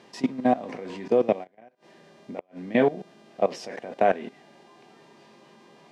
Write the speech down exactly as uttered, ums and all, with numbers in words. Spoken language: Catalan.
Signa el regidor delegat davant meu el secretari.